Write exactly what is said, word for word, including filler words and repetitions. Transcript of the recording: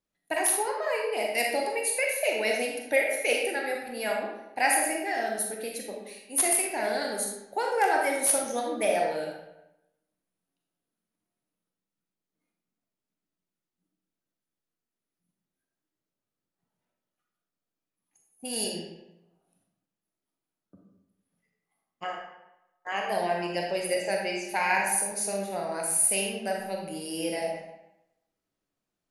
Pra sua mãe, é é totalmente perfeito, o exemplo perfeito, na minha opinião, pra sessenta anos, porque, tipo, em sessenta anos, quando ela teve o São João dela? Sim. Ah ah, não, amiga, pois dessa vez faça um São João, acenda a fogueira.